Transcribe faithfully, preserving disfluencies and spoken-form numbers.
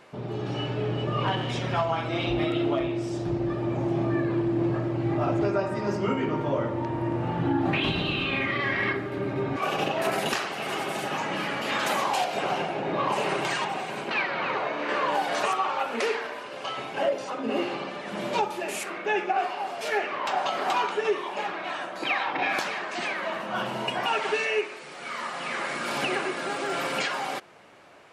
How did you know my name anyways? Uh, it's because I've seen this movie before. Hey, I'm here. Okay, they got it. Oxy! Oxy!